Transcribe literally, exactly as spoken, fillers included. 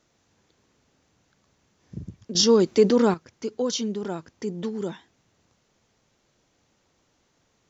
джой ты дурак ты очень дурак ты дура